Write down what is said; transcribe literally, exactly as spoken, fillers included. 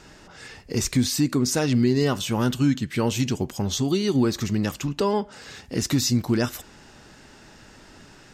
Est-ce que c'est comme ça, je m'énerve sur un truc et puis ensuite je reprends le sourire, ou est-ce que je m'énerve tout le temps? Est-ce que c'est une colère